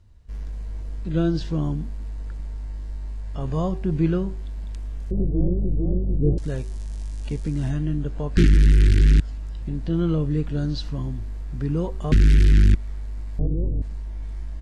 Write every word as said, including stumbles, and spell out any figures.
runs from above to below, just like keeping a hand in the pocket. Internal oblique runs from below up.